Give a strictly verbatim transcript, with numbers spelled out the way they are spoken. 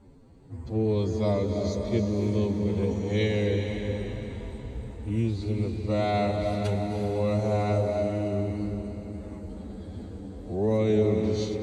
Pulls out, just getting a little bit of air, using the bathroom or what have you. Royal